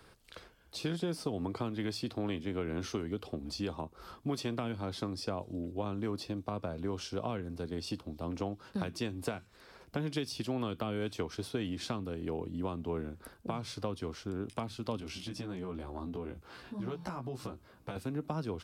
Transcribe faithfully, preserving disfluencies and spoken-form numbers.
其实这次我们看这个系统里这个人数有一个统计哈，目前大约还剩下五万六千八百六十二人在这个系统当中还健在、嗯、但是这其中呢大约九十岁以上的有一万多人，八十到九十八十到九十之间的也有两万多人，你说大部分百分之八九十